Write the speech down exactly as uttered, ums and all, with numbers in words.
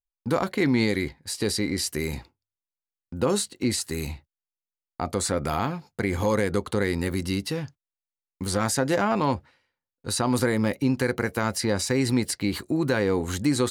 Do akej miery ste si istí? Dosť istí. A to sa dá pri hore, do ktorej nevidíte? V zásade áno. Samozrejme, interpretácia seizmických údajov vždy